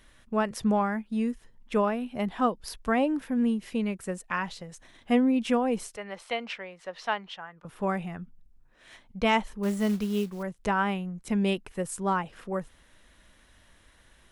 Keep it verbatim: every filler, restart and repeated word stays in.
Once more, youth, joy, and hope sprang from the phoenix's ashes and rejoiced in the centuries of sunshine before him. Death was indeed worth dying to make this life worth